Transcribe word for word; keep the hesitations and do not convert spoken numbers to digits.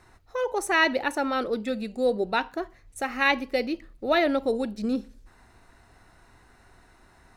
holko saabi asaman o jogi goobo bakka sahaaji kadi wayo no ko woddi ni